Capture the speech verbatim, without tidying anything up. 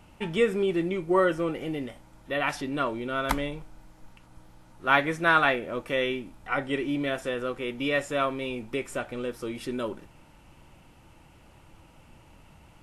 It gives me the new words on the internet that I should know, you know what I mean? Like, it's not like, okay, I get an email that says, okay, D S L means dick sucking lips, so you should know this.